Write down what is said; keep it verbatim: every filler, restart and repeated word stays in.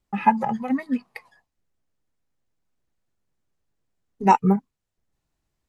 مع حد اكبر منك. لا، ما